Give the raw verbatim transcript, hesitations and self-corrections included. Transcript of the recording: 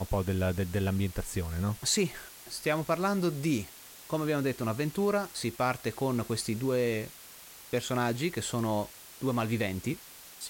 un po' della, de, dell'ambientazione, no? Sì, stiamo parlando di, come abbiamo detto, un'avventura. Si parte con questi due personaggi che sono due malviventi, sì.